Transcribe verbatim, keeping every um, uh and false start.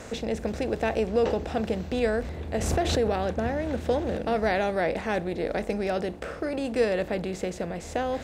is complete without a local pumpkin beer, especially while admiring the full moon. All right, all right, how'd we do? I think we all did pretty good if I do say so myself.